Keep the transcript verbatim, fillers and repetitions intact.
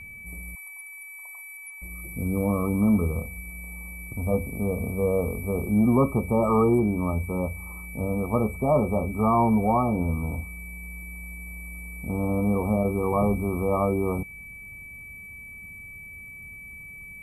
And you want to remember that. In fact, the, the, the, you look at that reading like that, and what it's got is that ground Y in there. And it'll have your larger value.